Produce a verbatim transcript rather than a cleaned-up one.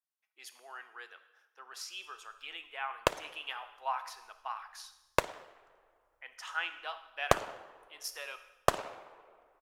is more in rhythm. The receivers are getting down and digging out blocks in the box and timed up better instead of